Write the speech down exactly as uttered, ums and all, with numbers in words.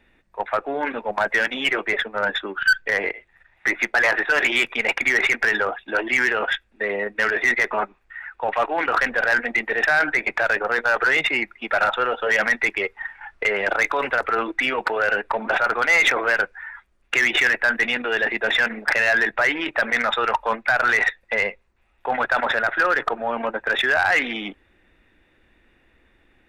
con Facundo, con Mateo Niro, que es uno de sus eh, principales asesores y es quien escribe siempre los, los libros de neurociencia con, con Facundo, gente realmente interesante que está recorriendo la provincia y, y para nosotros obviamente que eh, recontraproductivo poder conversar con ellos, ver qué visión están teniendo de la situación general del país, también nosotros contarles eh, cómo estamos en Las Flores, cómo vemos nuestra ciudad y